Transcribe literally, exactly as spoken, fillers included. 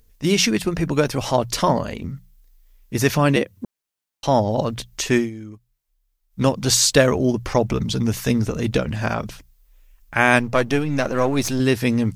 The issue is when people go through a hard time, is they find it hard to not just stare at all the problems and the things that they don't have. And by doing that, they're always living in